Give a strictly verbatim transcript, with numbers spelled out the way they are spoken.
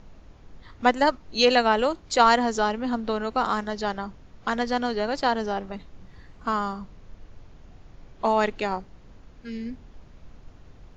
मतलब ये लगा लो चार हजार में हम दोनों का आना जाना, आना जाना हो जाएगा चार हजार में। हाँ। और क्या। हम्म।